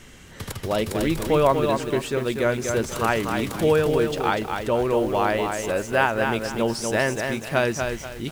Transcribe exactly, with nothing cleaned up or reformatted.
Like, the recoil on the description of the gun says high recoil, which I don't know why it says that. That makes no sense, because you